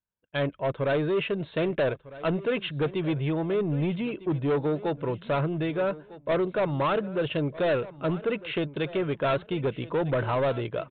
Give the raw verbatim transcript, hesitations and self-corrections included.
And authorisation centre अंतरिक्ष गतिविधियों में निजी उद्योगों को प्रोत्साहन देगा और उनका मार्गदर्शन कर अंतरिक्ष क्षेत्र के विकास की गति को बढ़ावा देगा।